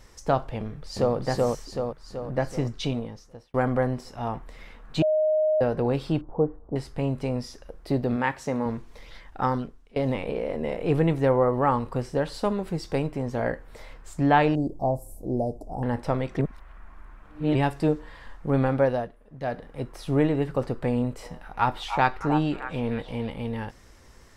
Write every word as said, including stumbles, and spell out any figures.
stop him. So that's so so so that's so. his genius. That's Rembrandt's uh, the, the way he put his paintings to the maximum. Um, in, in even if they were wrong, because there's some of his paintings are slightly off, like anatomically. You have to remember that that it's really difficult to paint abstractly in in in a